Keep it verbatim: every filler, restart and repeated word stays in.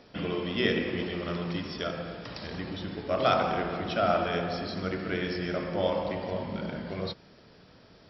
Quello di ieri, quindi una notizia eh, di cui si può parlare, è ufficiale, si sono ripresi i rapporti con, eh, con lo